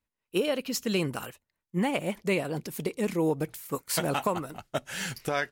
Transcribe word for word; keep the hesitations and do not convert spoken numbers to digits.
Är det Christer Lindarw? Nej, det är det inte, för det är Robert Fuchs. Välkommen. Tack